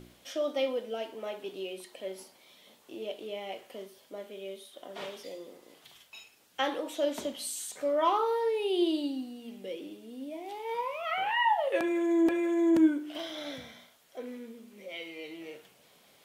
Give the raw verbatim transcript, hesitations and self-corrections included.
I'm sure they would like my videos because yeah, yeah, because my videos are amazing. And also subscribe. Yeah. Um,